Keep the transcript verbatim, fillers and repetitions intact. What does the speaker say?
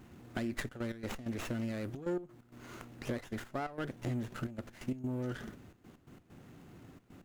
I took a regular Sandra Sunny Eye Blue. It's actually flowered, and just putting up a few more